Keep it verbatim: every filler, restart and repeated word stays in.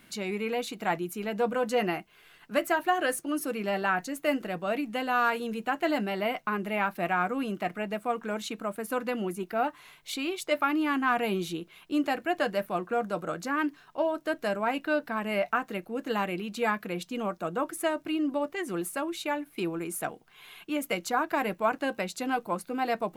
obiceiurile și tradițiile dobrogene. Veți afla răspunsurile la aceste întrebări de la invitatele mele, Andreea Feraru, interpret de folclor și profesor de muzică, și Ștefania Narenji, interpretă de folclor dobrogean, o tătăroaică care a trecut la religia creștin-ortodoxă prin botezul său și al fiului său. Este cea care poartă pe scenă costumele populare